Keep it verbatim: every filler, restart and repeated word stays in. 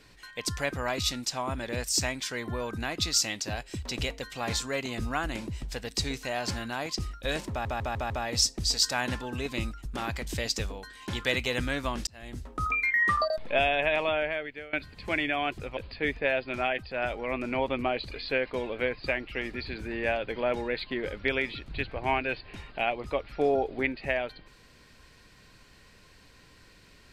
It's preparation time at Earth Sanctuary World Nature Centre to get the place ready and running for the two thousand eight Earth-Based Sustainable Living Market Festival. You better get a move on, team. Uh, hello, how are we doing? It's the twenty-ninth of two thousand eight. Uh, we're on the northernmost circle of Earth Sanctuary. This is the uh, the Global Rescue Village just behind us. Uh, we've got four wind towers to